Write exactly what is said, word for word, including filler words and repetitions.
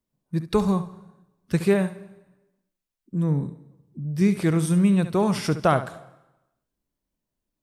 від того таке, ну, дике розуміння того, що так,